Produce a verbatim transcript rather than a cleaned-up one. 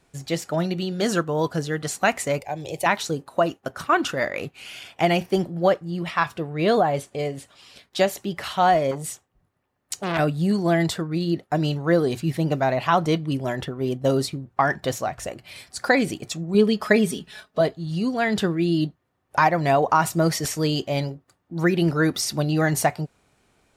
is just going to be miserable because you're dyslexic. Um, it's actually quite the contrary. And I think what you have to realize is just because you know, you learn to read. I mean, really, if you think about it, how did we learn to read, those who aren't dyslexic? It's crazy. It's really crazy. But you learn to read, I don't know, osmosisly in reading groups when you were in second